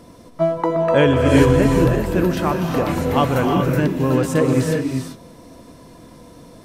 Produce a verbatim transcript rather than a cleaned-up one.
الفيديوهات الأكثر شعبية عبر الإنترنت ووسائل